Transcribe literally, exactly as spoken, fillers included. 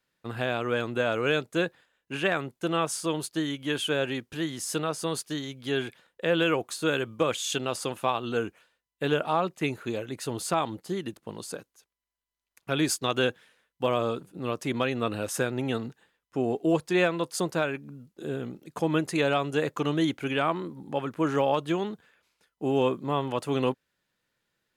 En här och en där. Och är det inte räntorna som stiger så är det ju priserna som stiger, eller också är det börserna som faller, eller allting sker liksom samtidigt på något sätt. Jag lyssnade bara några timmar innan den här sändningen på återigen något sånt här eh, kommenterande ekonomiprogram, var väl på radion, och man var tvungen att